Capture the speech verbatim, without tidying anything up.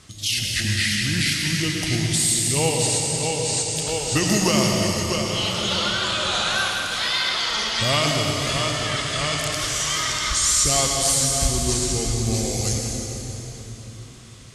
کشمش روی کسنا. بگو بله. بله سبزی پلو با ماهی.